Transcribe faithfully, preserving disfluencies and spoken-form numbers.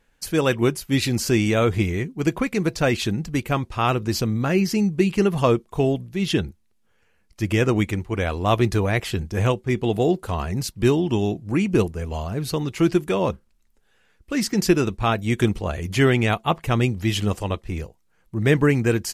It's Phil Edwards, Vision C E O here, with a quick invitation to become part of this amazing beacon of hope called Vision. Together we can put our love into action to help people of all kinds build or rebuild their lives on the truth of God. Please consider the part you can play during our upcoming Vision-a-thon appeal, remembering that it's